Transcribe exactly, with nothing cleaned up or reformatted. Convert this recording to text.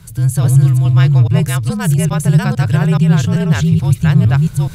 Însă sunt mult mai complex. Zona din spatele catedralei din Ardennen ar fi fost plane, dar